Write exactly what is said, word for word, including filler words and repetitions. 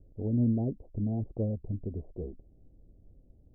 There were no nights to mask our attempted escape.